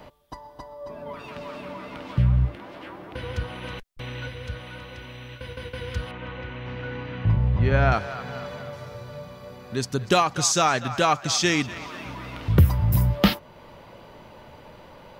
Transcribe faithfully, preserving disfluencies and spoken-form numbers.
Yeah. This the darker side, the darker shade.